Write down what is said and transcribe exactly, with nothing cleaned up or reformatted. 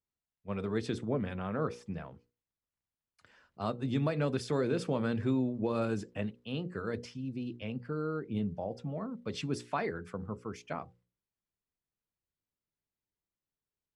one of the richest women on earth now. Uh, you might know the story of this woman who was an anchor, a T V anchor in Baltimore, but she was fired from her first job.